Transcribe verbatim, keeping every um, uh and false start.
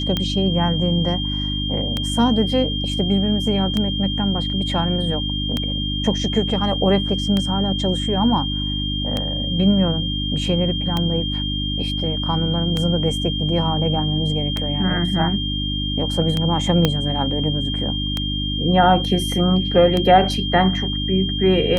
başka bir şey geldiğinde e, sadece işte birbirimize yardım etmekten başka bir çaremiz yok. Çok şükür ki hani o refleksimiz hala çalışıyor ama e, bilmiyorum, bir şeyleri planlayıp işte kanunlarımızın da desteklediği hale gelmemiz gerekiyor yani. Hı Yoksa hı. yoksa biz bunu aşamayacağız herhalde, öyle gözüküyor. Ya kesinlikle öyle, gerçekten çok büyük bir